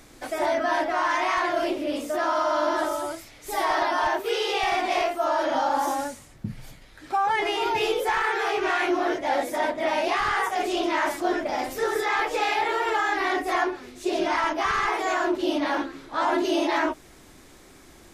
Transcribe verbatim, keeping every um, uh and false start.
Sărbătoarea lui Hristos să vă fie de folos. Colintița nu-i mai multă, să trăiască cine ascultă. Sus la cerul o înălțăm și la gazdă o închinăm, o închinăm.